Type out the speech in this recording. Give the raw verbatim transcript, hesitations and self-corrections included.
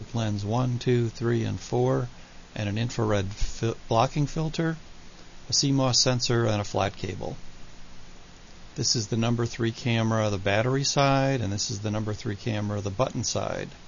lens one, two, three, and four, and an infrared fi blocking filter, a C MOS sensor, and a flat cable. This is the number three camera, the battery side, and this is the number three camera, the button side.